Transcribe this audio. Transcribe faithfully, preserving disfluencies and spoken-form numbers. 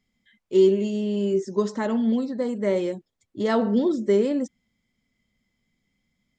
Eles gostaram muito da ideia. E alguns deles